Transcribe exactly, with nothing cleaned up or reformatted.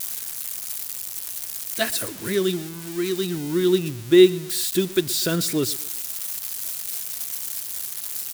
That's a really, really, really big, stupid, senseless